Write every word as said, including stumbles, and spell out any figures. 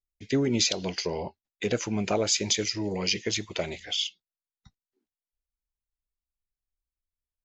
L'objectiu inicial del zoo era fomentar les ciències zoològiques i botàniques.